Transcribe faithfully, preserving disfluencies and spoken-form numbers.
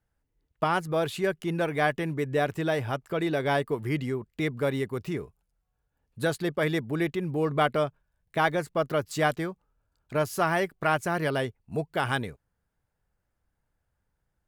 पाँच वर्षीय किन्डरगार्टेन विद्यार्थीलाई हतकडी लगाएको भिडियो टेप गरिएको थियो, जसले पहिले बुलेटिन बोर्डबाट कागजपत्र च्यात्यो र सहायक प्राचार्यलाई मुक्का हान्यो।